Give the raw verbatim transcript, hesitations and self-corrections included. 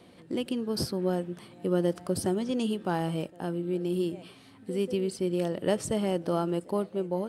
लेकिन वो सुबह इबादत को समझ नहीं पाया है, अभी भी नहीं। जी टीवी सीरियल रब से है दुआ में कोर्ट में बहुत